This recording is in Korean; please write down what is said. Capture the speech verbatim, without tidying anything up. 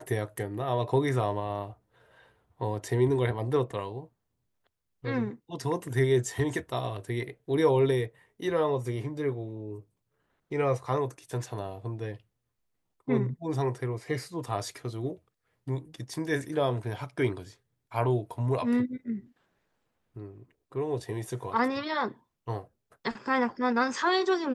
대학교였나? 아마 거기서 아마 어 재밌는 걸 만들었더라고. 그래서 응. 어 저것도 되게 재밌겠다. 되게 우리가 원래 일어나는 것도 되게 힘들고 일어나서 가는 것도 귀찮잖아. 근데 그걸 응. 누운 상태로 세수도 다 시켜주고 누, 이렇게 침대에서 일어나면 그냥 학교인 거지. 바로 건물 앞인. 음. 음 그런 거 재밌을 것 같아. 아니면 어. 약간 약간 난 사회적인